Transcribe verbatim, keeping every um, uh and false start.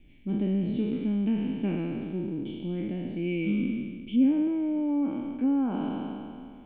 私さ、私、ピアノが